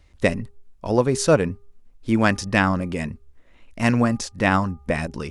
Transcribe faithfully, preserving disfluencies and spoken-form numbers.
Then, all of a sudden, he went down again, and went down badly.